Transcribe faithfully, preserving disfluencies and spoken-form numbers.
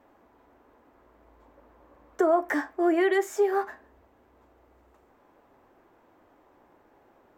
どうかお許しを。